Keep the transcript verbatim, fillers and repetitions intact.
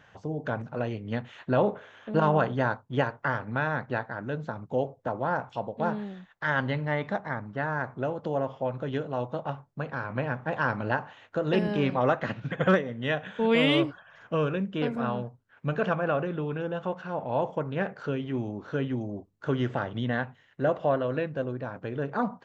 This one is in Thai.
สู้กัน อะไรอย่างเงี้ย แล้วอืเราอะม อยาก อยากอ่านมาก อยากอ่านเรื่องสามก๊ก แต่ว่าเขาบอกอืว่า ม อ่านยังไงก็อ่านยาก แล้วตัวละครก็เยอะ เราก็ อะ ไม่อ่าน ไม่อ่าน ไม่อ่านมันแล้ว ก็เเล่นเกมเอาออ แล้วกัน อะไรอย่างเงี้ย อุเ๊ออ ย เออ เล่นเกเมเอา ออ มันก็ทำให้เราได้รู้เนื้อเรื่องคร่าว ๆ อ๋อ คนเนี้ยเคยอยู่ เคยอยู่ เคยอยู่ฝ่ายนี้นะ แล้วพอเราเล่นตะลุยด่านไปเรื่อย อ้าว